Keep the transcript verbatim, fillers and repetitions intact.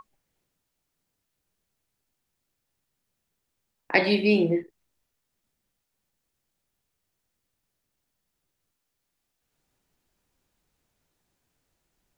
Adivinha?